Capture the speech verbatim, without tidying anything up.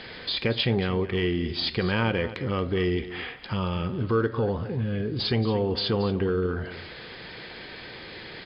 sketching out a schematic of a uh, vertical uh, single cylinder